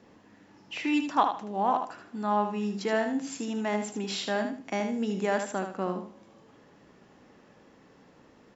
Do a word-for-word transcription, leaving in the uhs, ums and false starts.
TreeTop Walk Norwegian Seamen's Mission and Media Circle